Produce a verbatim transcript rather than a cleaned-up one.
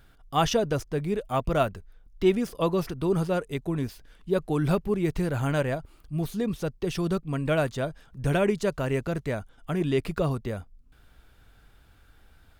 आशा दस्तगीर आपराद तेवीस ऑगस्ट दोन हजार एकोणीस या कोल्हापूर येथे राहणाऱ्या मुस्लिम सत्यशोधक मंडळाच्या धडाडीच्या कार्यकर्त्या आणि लेखिका होत्या.